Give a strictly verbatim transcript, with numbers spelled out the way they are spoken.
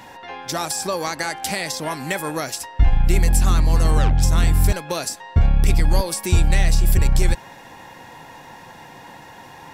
Drive slow, I got cash, so I'm never rushed. Demon time on the ropes, I ain't finna bust. Pick and roll, Steve Nash, he finna give it.